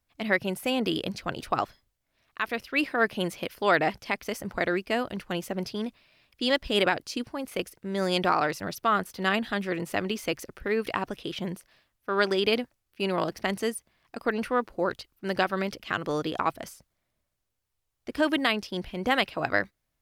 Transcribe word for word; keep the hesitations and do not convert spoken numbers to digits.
and Hurricane Sandy in twenty twelve. After three hurricanes hit Florida, Texas, and Puerto Rico in twenty seventeen, FEMA paid about two point six million dollars in response to nine hundred seventy-six approved applications for related funeral expenses, according to a report from the Government Accountability Office. The covid nineteen pandemic, however,